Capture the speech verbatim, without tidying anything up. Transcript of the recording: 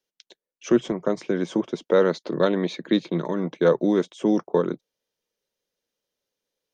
Schulz on kantsleri suhtes pärast valimisi kriitiline olnud ja uuest suurkoalitsioonist rääkinud.